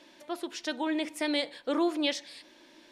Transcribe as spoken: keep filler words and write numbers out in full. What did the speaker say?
W sposób szczególny chcemy również